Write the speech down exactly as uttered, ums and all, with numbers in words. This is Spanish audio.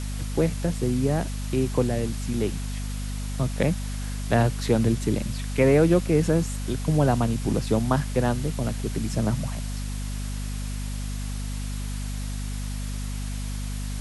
respuesta sería eh, con la del silencio, ¿ok? La acción del silencio. Creo yo que esa es como la manipulación más grande con la que utilizan las mujeres.